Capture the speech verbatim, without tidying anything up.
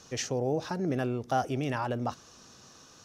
شروحا من القائمين على المحطة